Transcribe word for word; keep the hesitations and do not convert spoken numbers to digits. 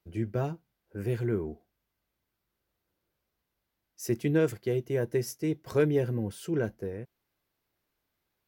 Du bas vers le haut. C'est une œuvre qui a été attestée premièrement sous la terre,